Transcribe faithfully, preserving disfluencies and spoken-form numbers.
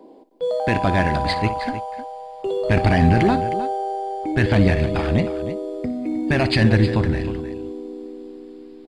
per pagare la bistecca, per prenderla, per tagliare il pane, per accendere il fornello.